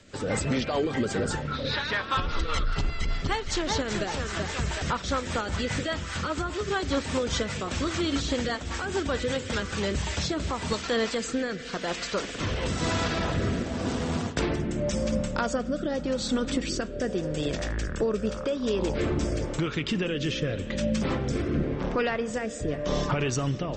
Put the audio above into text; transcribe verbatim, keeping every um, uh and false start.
Vicdanlıq məsələsi. Hər çərşənbə axşam saat yeddidə Azadlıq Radiosunun şəffaflıq verilişində Azərbaycan hökumətinin şəffaflıq dərəcəsindən xəbər tutun. Azadlıq Radiosunu Türksatda dinləyin. Orbitdə yeri qırx iki dərəcə şərq. Polarizasiya. Horizontal.